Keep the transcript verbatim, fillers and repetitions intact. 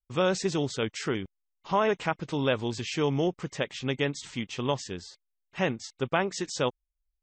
Verse is also true. Higher capital levels assure more protection against future losses. Hence, the banks itself